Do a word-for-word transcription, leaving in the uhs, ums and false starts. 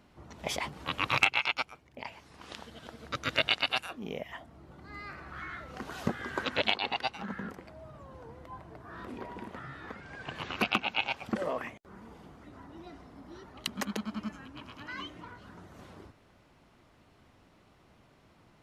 Yeah. Oh.